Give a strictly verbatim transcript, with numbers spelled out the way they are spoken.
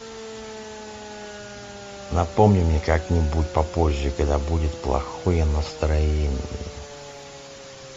Напомни мне как-нибудь попозже, когда будет плохое настроение.